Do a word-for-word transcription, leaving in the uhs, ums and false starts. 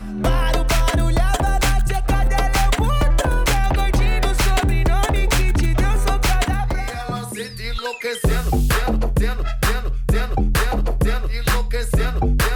Barulho, barulhada na tcheca dela é puta. Meu gordinho, sobrenome que te deu socada pra ela sente enlouquecendo, tendo, tendo, tendo, tendo, tendo, tendo, enlouquecendo.